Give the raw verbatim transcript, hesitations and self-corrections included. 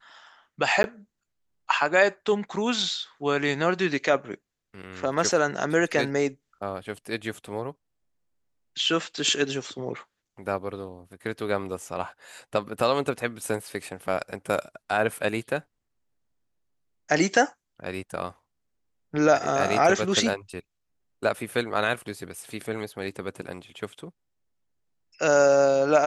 بحب حاجات توم كروز وليوناردو دي كابريو. مم. شفت فمثلا شفت امريكان إيد ميد. اه شفت ايدج اوف تومورو. شفتش ايدج اوف تومورو. ده برضو فكرته جامدة الصراحة. طب طالما انت بتحب الساينس فيكشن فانت عارف أليتا. اليتا. أليتا اه لا. آه، أليتا عارف باتل لوسي. انجل. لا في فيلم، انا عارف لوسي، بس في فيلم اسمه أليتا باتل انجل، شفته؟ آه لا